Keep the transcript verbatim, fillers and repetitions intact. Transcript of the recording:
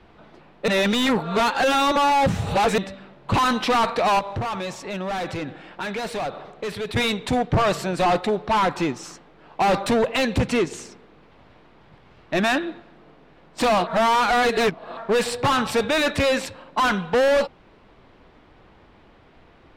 Me was it contract or promise in writing? And guess what? It's between two persons or two parties or two entities. Amen? So there are the responsibilities on both